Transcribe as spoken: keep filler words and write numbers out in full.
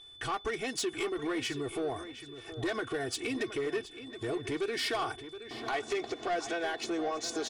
comprehensive immigration reform. Democrats indicated they'll give it a shot. I think the president actually wants this